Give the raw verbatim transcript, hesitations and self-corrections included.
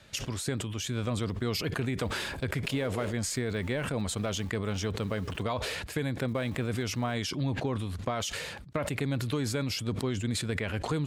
dez por cento dos cidadãos europeus acreditam que Kiev vai vencer a guerra, uma sondagem que abrangeu também Portugal. Defendem também cada vez mais um acordo de paz, praticamente dois anos depois do início da guerra. Corremos